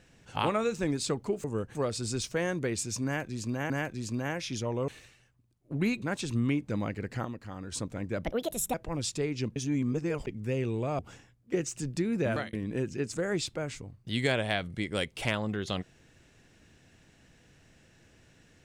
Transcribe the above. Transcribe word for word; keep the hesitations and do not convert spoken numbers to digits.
Uh, One other thing that's so cool for, for us is this fan base, this nat, these nat, nat, these Nashies all over. We not just meet them like at a Comic-Con or something like that, but we get to step on a stage and they love gets to do that. Right. I mean, it's it's very special. You got to have be, like calendars on